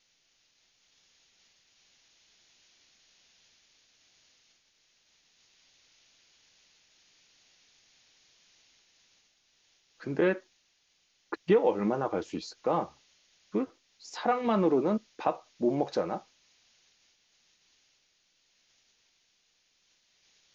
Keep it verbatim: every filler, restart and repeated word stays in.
근데 그게 얼마나 갈 수 있을까? 그 사랑만으로는 밥 못 먹잖아?